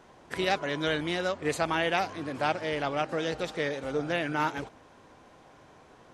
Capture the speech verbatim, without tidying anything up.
Perdiéndole el miedo y de esa manera intentar elaborar proyectos que redunden en una